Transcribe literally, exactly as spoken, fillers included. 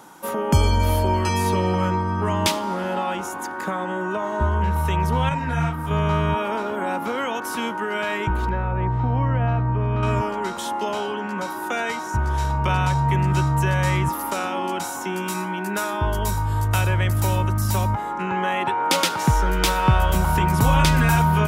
For it's all went wrong when I used to come along, and things were never, ever all to break. Now they forever explode in my face. Back in the days, if I would've seen me now, I'd have aimed for the top and made it work somehow. And things were never,